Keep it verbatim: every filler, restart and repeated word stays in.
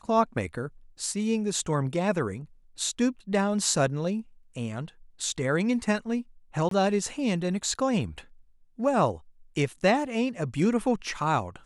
Clockmaker, seeing the storm gathering, stooped down suddenly and, staring intently, held out his hand and exclaimed, "Well, if that ain't a beautiful child!"